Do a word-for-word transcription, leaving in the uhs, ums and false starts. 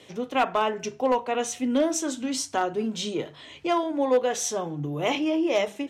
do trabalho de colocar as finanças do Estado em dia e a homologação do R R F